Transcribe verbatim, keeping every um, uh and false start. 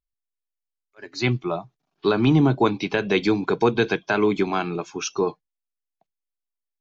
Per exemple, la mínima quantitat de llum que pot detectar l'ull humà en la foscor.